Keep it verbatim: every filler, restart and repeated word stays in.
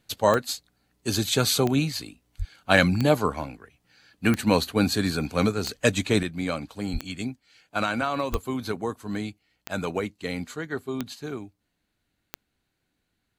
parts is it's just so easy. I am never hungry. Nutrimost Twin Cities in Plymouth has educated me on clean eating, and I now know the foods that work for me and the weight gain trigger foods too.